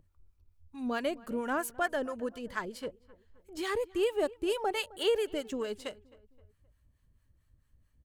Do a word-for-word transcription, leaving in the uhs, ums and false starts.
મને ઘૃણાસ્પદ અનુભૂતિ થાય છે જ્યારે તે વ્યક્તિ મને એ રીતે જુએ છે.